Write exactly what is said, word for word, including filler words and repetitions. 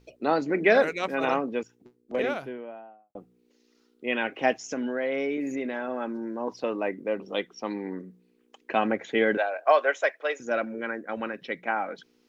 No, it's been good. Enough, you know, uh, just waiting yeah. to, uh, you know, catch some rays. You know, I'm also like, there's like some comics here that, oh, there's like places that I'm gonna, I want to check out.